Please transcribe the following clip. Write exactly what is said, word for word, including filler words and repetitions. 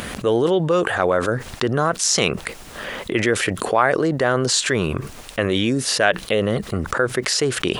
The little boat, however, did not sink. It drifted quietly down the stream, and the youth sat in it in perfect safety.